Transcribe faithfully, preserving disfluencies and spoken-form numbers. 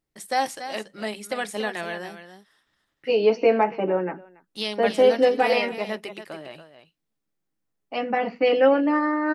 Estás, eh, me dijiste Barcelona, ¿verdad? Sí, yo estoy en Barcelona. Y en Entonces, Barcelona, los ¿qué, qué es lo valencianos. típico de ahí? En Barcelona